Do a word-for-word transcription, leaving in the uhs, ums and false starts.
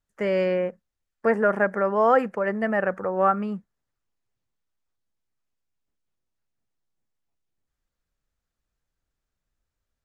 este, pues los reprobó y por ende me reprobó a mí.